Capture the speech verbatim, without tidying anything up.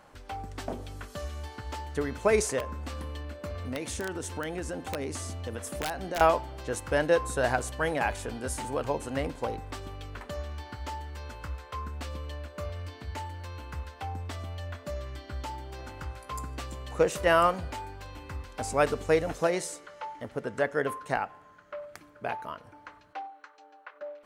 To replace it, make sure the spring is in place. If it's flattened out, just bend it so it has spring action. This is what holds the nameplate. Push down and slide the plate in place and put the decorative cap back on.